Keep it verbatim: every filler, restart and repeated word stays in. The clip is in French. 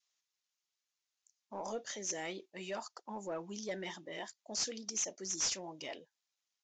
En représailles, York envoie William Herbert consolider sa position en Galles.